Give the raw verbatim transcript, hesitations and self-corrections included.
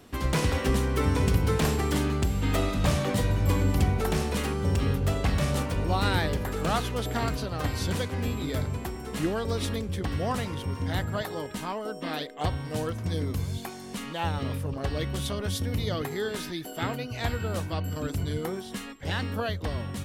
Live across Wisconsin on Civic Media, you're listening to Mornings with Pat Kreitlow, powered by Up North News. Now, from our Lake Wissota studio, here is the founding editor of Up North News, Pat Kreitlow.